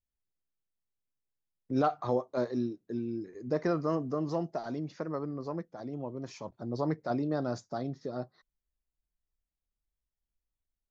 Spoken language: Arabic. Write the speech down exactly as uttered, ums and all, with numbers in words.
لا هو آه، ال... ال... ده كده ده, ده نظام تعليمي. في فرق ما بين نظام التعليم وما بين الشرح. النظام التعليمي انا استعين في